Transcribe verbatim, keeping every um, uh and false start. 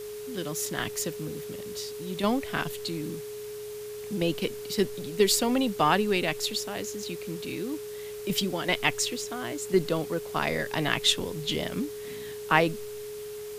little snacks of movement. You don't have to make it to, there's so many body weight exercises you can do if you want to exercise that don't require an actual gym. I